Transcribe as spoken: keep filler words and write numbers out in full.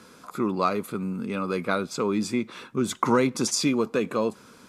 through life, and, you know, they got it so easy. It was great to see what they go